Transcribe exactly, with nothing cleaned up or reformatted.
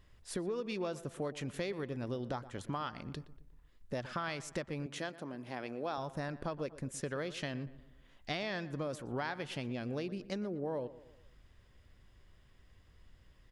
Sir Willoughby was the fortune favorite in the little doctor's mind, that high-stepping gentleman having wealth and public consideration, and the most ravishing young lady in the world.